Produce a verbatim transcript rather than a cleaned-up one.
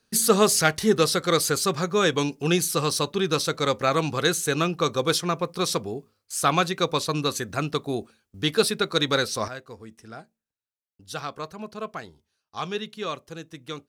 ଉଣେଇଶଶହ ଷାଠିଏ ଦଶକର ଶେଷ ଭାଗ ଏବଂ ଉଣେଇଶଶହ ସତୁରି ଦଶକର ପ୍ରାରମ୍ଭରେ ସେନଙ୍କ ଗବେଷଣାପତ୍ର ସବୁ ସାମାଜିକ ପସନ୍ଦ ସିଦ୍ଧାନ୍ତକୁ ବିକଶିତ କରିବାରେ ସହାୟକ ହୋଇଥିଲା, ଯାହା ପ୍ରଥମ ଥର ପାଇଁ ଆମେରିକୀୟ ଅର୍ଥନୀତିଜ୍ଞ